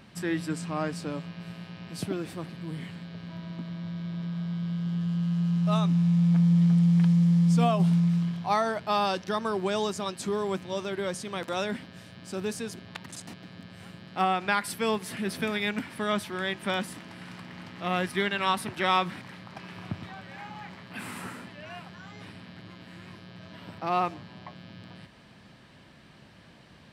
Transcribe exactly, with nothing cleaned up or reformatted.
Stage this high, so it's really fucking weird. Um, so our uh, drummer Will is on tour with Lother Do I See My Brother. So this is uh, Max Fields is filling in for us for Rainfest. Uh, he's doing an awesome job. Um,